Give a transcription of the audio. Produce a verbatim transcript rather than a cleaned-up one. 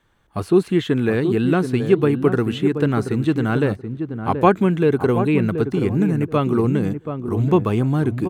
அசோசியேஷன்ல எல்லாம் செய்ய பயப்படுற விஷயத்த நான் செஞ்சதுனால அபார்ட்மெண்ட்ல இருக்கறவங்க என்னை பத்தி என்ன நினைப்பாங்களோன்னு ரொம்ப பயமா இருக்கு.